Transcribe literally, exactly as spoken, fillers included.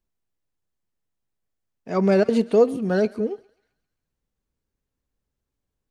É o melhor de todos, melhor que um?